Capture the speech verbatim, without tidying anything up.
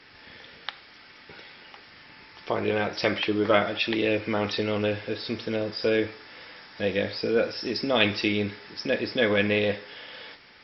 finding out the temperature without actually uh, mounting on a, a something else. So there you go. So that's it's nineteen. It's no, it's nowhere near